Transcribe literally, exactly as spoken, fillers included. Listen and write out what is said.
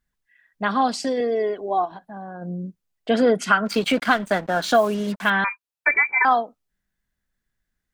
然后是我嗯，就是长期去看诊的兽医，他要